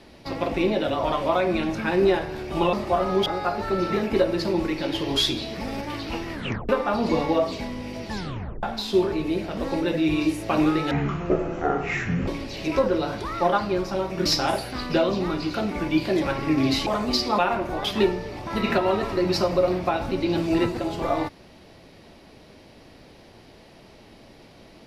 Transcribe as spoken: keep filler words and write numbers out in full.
Seperti ini adalah orang-orang yang hanya melakukan musuh, tapi kemudian tidak bisa memberikan solusi. Kita tahu bahwa Sur ini atau kemudian dipanggil dengan itu adalah orang yang sangat besar dalam memajukan pendidikan yang ada di Indonesia. Orang Islam, orang Muslim. Jadi kalau Anda tidak bisa berempati dengan mengirimkan surah